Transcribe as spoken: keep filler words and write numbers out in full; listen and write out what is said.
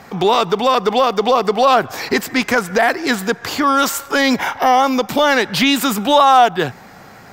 Blood, the blood, the blood, the blood, the blood. It's because that is the purest thing on the planet, Jesus' blood.